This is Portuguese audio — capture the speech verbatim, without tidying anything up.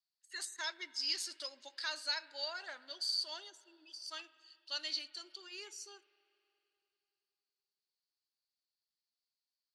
Você sabe disso, tô, vou casar agora. Meu sonho, assim, meu sonho. Planejei tanto isso.